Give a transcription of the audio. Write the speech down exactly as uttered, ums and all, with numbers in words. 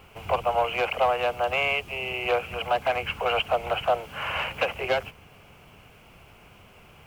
Porta molts dies treballant de nit i els, els mecànics pues, estan bastant castigats.